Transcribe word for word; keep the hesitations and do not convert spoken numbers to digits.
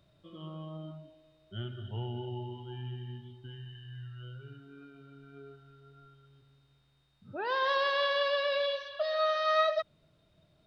Son, and Holy Spirit. Praise